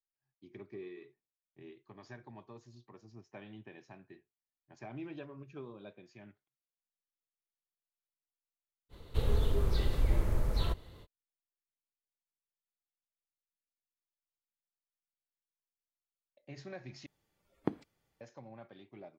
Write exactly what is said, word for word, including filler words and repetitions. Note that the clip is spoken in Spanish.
Y creo que eh, conocer como todos esos procesos está bien interesante. O sea, a mí me llama mucho la atención. Es una ficción, es como una película